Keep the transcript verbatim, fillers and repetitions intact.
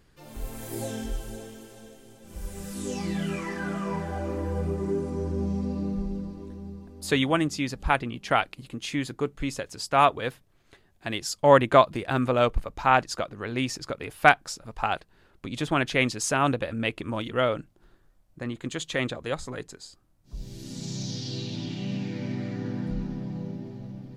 So you're wanting to use a pad in your track, you can choose a good preset to start with, and it's already got the envelope of a pad, it's got the release, it's got the effects of a pad, but you just want to change the sound a bit and make it more your own. Then you can just change out the oscillators.